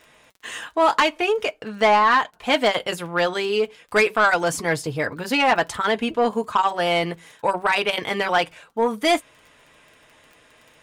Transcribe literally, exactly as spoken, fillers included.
Well, I think that pivot is really great for our listeners to hear, because we have a ton of people who call in or write in and they're like, well, this